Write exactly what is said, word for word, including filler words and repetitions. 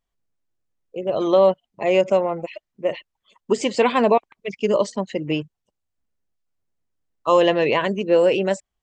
ايه ده، الله. ايوه طبعا، ده ده بصي بصراحه انا بعرف اعمل كده اصلا في البيت. او لما بيبقى عندي بواقي مثلا